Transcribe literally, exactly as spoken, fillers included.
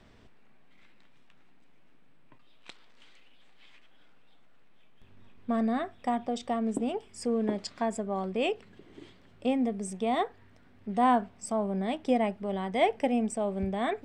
Mana kartoshkamizning suvini chiqazib oldik. Endi bizga dav sovuni kerak bo'ladi. Krem sovundan